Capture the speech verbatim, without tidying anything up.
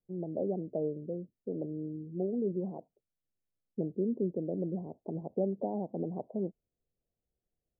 mình để dành tiền đi, thì mình muốn đi du học, mình kiếm chương trình để mình đi học, tầm học lên cao hoặc là mình học thêm một